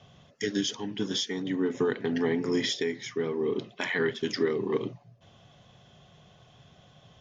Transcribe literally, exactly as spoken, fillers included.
It is home to the Sandy River and Rangeley Stakes Railroad, a heritage railroad.